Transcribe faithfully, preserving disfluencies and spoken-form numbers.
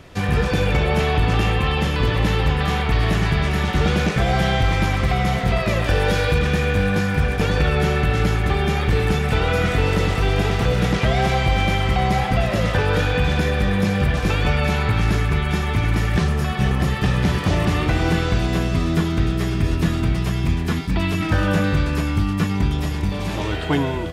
Twin